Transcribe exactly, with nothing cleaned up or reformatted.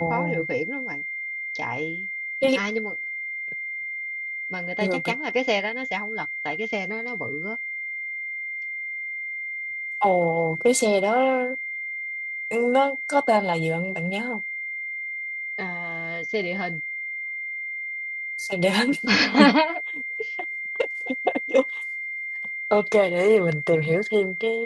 khó điều Ồ, khiển lắm bạn. Chạy cái à nhưng mà mà người ta ừ, chắc cái chắn là cái xe đó nó sẽ không lật, tại cái xe nó nó bự á. ồ cái xe đó nó có tên là gì bạn bạn nhớ không? À, xe địa hình. Xe đến. Ok, để mình tìm hiểu thêm cái